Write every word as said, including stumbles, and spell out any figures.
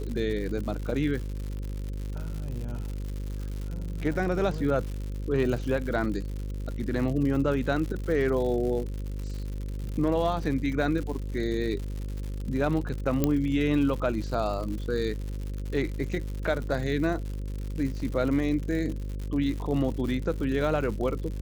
de, del Mar Caribe. Ah, ya. Ah, ¿Qué tan grande es la ciudad? Pues la ciudad es grande. Aquí tenemos un millón de habitantes, pero no lo vas a sentir grande porque digamos que está muy bien localizada. No sé, eh, es que Cartagena principalmente, tú, como turista, tú llegas al aeropuerto